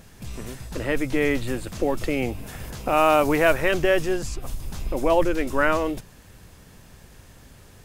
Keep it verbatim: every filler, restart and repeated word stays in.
Mm-hmm. And heavy gauge is fourteen. Uh, we have hemmed edges, welded and ground